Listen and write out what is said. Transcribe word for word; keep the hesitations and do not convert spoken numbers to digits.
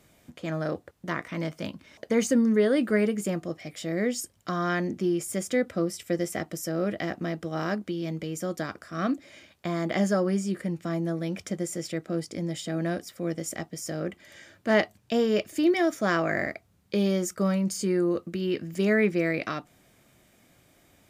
cantaloupe, that kind of thing. There's some really great example pictures on the sister post for this episode at my blog, bee and basil dot com. And as always, you can find the link to the sister post in the show notes for this episode. But a female flower is going to be very, very op-